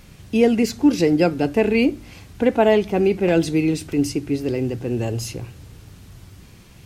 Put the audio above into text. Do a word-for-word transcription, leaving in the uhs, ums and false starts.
I el discurs, en lloc d'aterrir, preparà el camí per als virils principis de la independència.